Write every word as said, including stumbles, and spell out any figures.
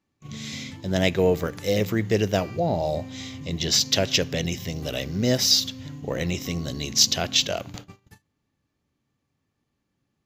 And then I go over every bit of that wall and just touch up anything that I missed or anything that needs touched up.